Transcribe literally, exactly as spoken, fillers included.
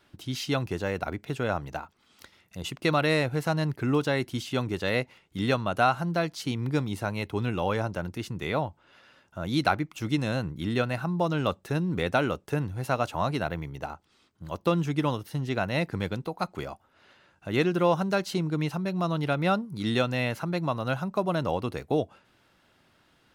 디씨형 계좌에 납입해줘야 합니다. 쉽게 말해 회사는 근로자의 디씨형 계좌에 일 년마다 한 달치 임금 이상의 돈을 넣어야 한다는 뜻인데요. 이 납입 주기는 일 년에 한 번을 넣든 매달 넣든 회사가 정하기 나름입니다. 어떤 주기로 넣든지 간에 금액은 똑같고요. 예를 들어 한 달치 임금이 삼백만 원이라면 일 년에 삼백만 원을 한꺼번에 넣어도 되고